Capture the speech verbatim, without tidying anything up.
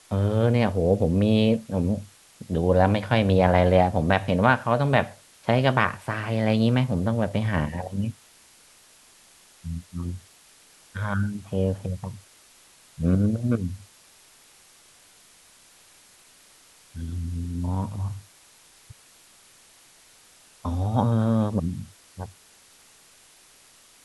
เออเนี่ยโหผมมีผมดูแล้วไม่ค่อยมีอะไรเลยอะผมแบบเห็นว่าเขาต้องแบบใช้กระบะทรายอะไรอย่างนี้ไหมผมต้องแบบไปหาอะไรอย่างนี้อืมอ่าโอเคโอเคครับอืมอืมอ๋ออ๋อเออเหมือนครับ